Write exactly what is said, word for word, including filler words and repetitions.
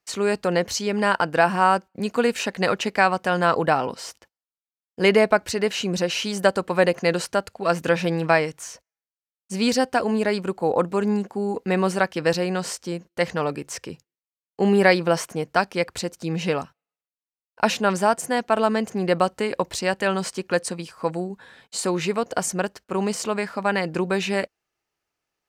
Je to nepříjemná a drahá, nikoli však neočekávatelná událost. Lidé pak především řeší, zda to povede k nedostatku a zdražení vajec. Zvířata umírají v rukou odborníků, mimo zraky veřejnosti, technologicky. Umírají vlastně tak, jak předtím žila. Až na vzácné parlamentní debaty o přijatelnosti klecových chovů jsou život a smrt průmyslově chované drůbeže